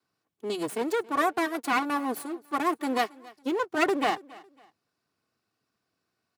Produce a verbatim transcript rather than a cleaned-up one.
நீங்க செஞ்ச புரோட்டாவும் சால்னாவும் சூப்பரா இருக்குங்க. இன்னும் போடுங்க.